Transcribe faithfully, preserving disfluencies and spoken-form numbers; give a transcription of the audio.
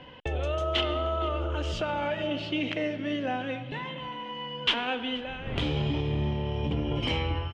Oh, I saw her and she hit me like, I be like.